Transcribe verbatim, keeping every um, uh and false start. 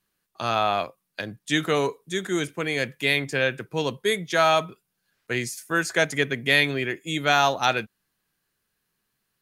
Uh, and Dooku Dooku is putting a gang to to pull a big job, but he's first got to get the gang leader Eval out of